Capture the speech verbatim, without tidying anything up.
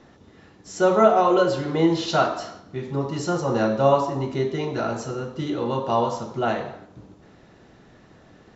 Several outlets remain shut, with notices on their doors indicating the uncertainty over power supply.